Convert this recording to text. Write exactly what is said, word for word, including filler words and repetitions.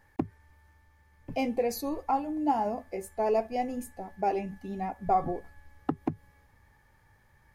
Entre su alumnado está la pianista Valentina Babor.